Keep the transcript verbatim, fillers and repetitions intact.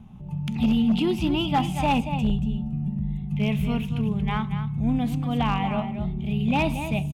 rinchiusi nei cassetti. Per fortuna uno scolaro rilesse